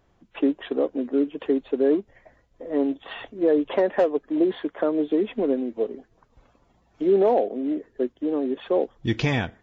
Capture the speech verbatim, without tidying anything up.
pukes it up and regurgitates it out. And, yeah, you can't have a lucid conversation with anybody. You know, you, like, you know yourself. You can't.